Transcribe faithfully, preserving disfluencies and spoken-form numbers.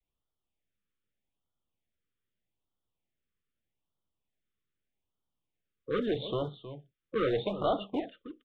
Olha só. Olha só, prático.